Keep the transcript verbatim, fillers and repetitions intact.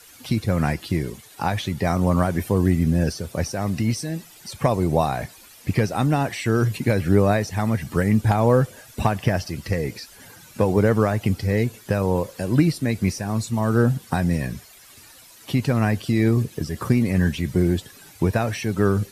Ketone I Q. I actually downed one right before reading this. So if I sound decent, it's probably why. Because I'm not sure if you guys realize how much brain power podcasting takes. But whatever I can take that will at least make me sound smarter, I'm in. Ketone I Q is a clean energy boost without sugar